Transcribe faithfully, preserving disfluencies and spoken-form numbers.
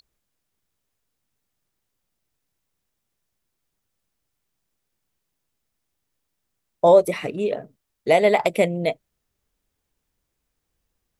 اه دي حقيقة. لا لا لا كان.